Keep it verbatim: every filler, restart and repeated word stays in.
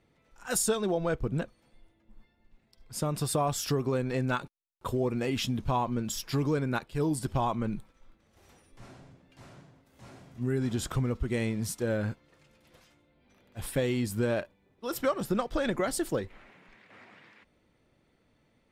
That's certainly one way of putting it. Santos are struggling in that coordination department, struggling in that kills department. Really just coming up against uh, a phase that, let's be honest, they're not playing aggressively.